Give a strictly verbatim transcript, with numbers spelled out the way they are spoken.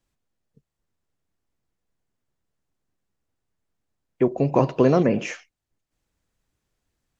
Eu concordo plenamente.